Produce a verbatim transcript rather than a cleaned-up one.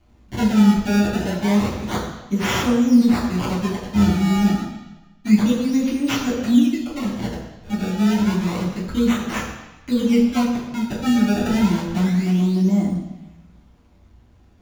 is so mistress of its own meaning, and if you refuse to any concept of the reason of the creatures, it will get fucked up in the